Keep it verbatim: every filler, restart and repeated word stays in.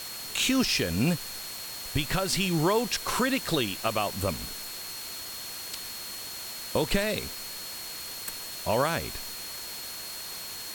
because he wrote critically about them. Okay. All right.